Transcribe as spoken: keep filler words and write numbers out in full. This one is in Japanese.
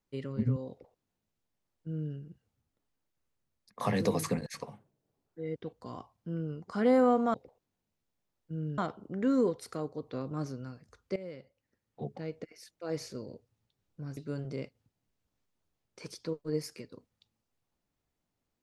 いろいろ。うん。カレーとか作るんですか？カレーとか、うん、カレーはまあ、うん、まあ、ルーを使うことはまずなくて、だいたいスパイスを、まあ、自分で適当ですけど、